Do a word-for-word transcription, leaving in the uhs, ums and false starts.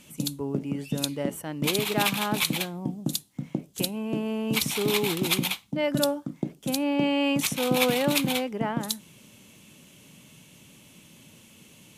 simbolizando essa negra razão. Quem sou eu, negro? Quem sou eu, negra?